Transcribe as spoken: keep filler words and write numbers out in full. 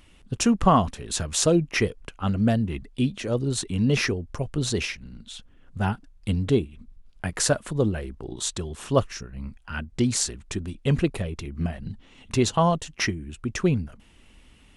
The two parties have so chipped and amended each other's initial propositions that, indeed, except for the labels still fluttering adhesive to the implicated men, it is hard to choose between them.